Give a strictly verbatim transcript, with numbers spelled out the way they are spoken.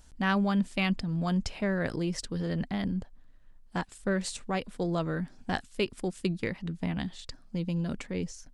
Now one phantom, one terror at least was at an end. That first rightful lover, that fateful figure had vanished, leaving no trace.